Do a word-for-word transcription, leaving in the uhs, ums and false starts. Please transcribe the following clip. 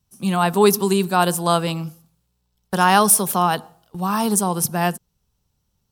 you know, I've always believed God is loving, but I also thought, why does all this bad